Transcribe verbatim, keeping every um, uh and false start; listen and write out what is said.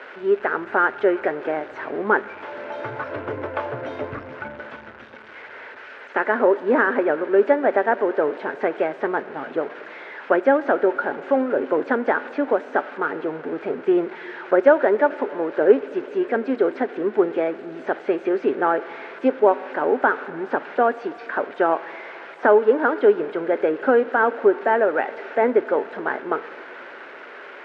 以淡化最近嘅醜聞。大家好，以下係由陸女真為大家報導詳細嘅新聞內容。維州受到強風雷暴侵襲，超過十萬用戶停電。維州緊急服務隊截至今朝早七點半嘅二十四小時內，接獲九百五十多次求助。受影響最嚴重嘅地區包括 Ballarat、Bendigo 同埋麥